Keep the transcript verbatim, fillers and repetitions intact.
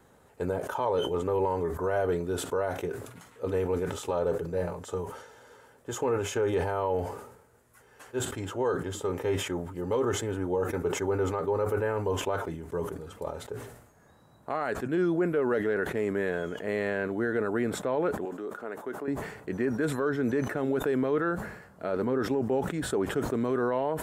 and that collet was no longer grabbing this bracket, enabling it to slide up and down. So just wanted to show you how this piece worked, just so in case your, your motor seems to be working but your window's not going up and down, most likely you've broken this plastic. Alright, the new window regulator came in and we're going to reinstall it. We'll do it kind of quickly. It did. This version did come with a motor. Uh, the motor's a little bulky, so we took the motor off.